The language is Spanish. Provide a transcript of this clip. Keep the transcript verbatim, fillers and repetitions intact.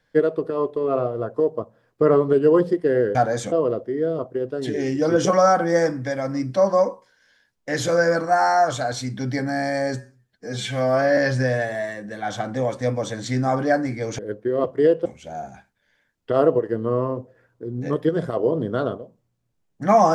hubiera tocado toda la, la copa. Pero donde yo voy sí que claro, eso. La tía aprietan. Sí, y, yo y le suelo dar bien, pero ni todo. Eso de verdad, o sea, si tú tienes, eso es de, de los antiguos tiempos, en sí no habría ni que usar. El tío aprieta. O sea, claro, porque no, no eh, tiene jabón ni nada, ¿no? No.